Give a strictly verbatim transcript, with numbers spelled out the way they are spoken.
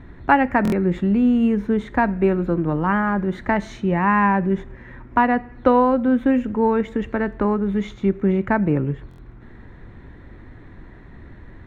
para cabelos lisos, cabelos ondulados, cacheados, para todos os gostos, para todos os tipos de cabelos.